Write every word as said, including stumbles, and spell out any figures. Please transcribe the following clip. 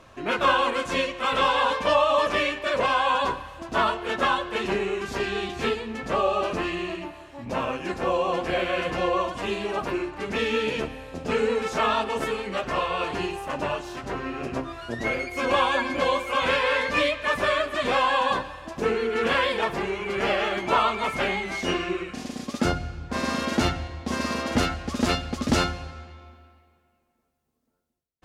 夢とる力閉じては立てたって有志陣取り眉焦げの気を含み勇者の姿勇ましく鉄腕のさえ聞かせずや震えや震え我が戦士